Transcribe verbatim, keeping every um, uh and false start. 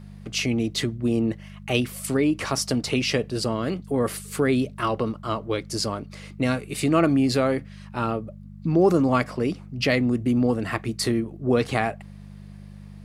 opportunity to win a free custom t-shirt design or a free album artwork design. Now, if you're not a muso, uh, more than likely, Jaden would be more than happy to work out